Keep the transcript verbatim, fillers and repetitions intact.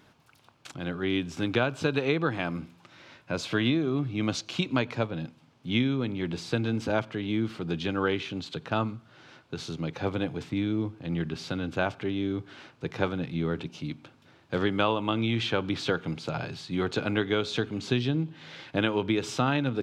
And it reads, "Then God said to Abraham, 'As for you, you must keep my covenant, you and your descendants after you for the generations to come. This is my covenant with you and your descendants after you, the covenant you are to keep. Every male among you shall be circumcised. You are to undergo circumcision, and it will be a sign of the